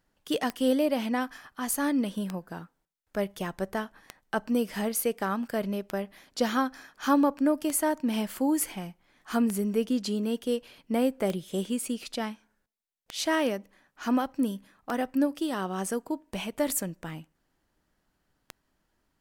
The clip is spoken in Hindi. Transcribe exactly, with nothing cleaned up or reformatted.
कि अकेले रहना आसान नहीं होगा, पर क्या पता अपने घर से काम करने पर, जहाँ हम अपनों के साथ महफूज हैं, हम जिंदगी जीने के नए तरीके ही सीख जाएं। शायद हम अपनी और अपनों की आवाज़ों को बेहतर सुन पाएं।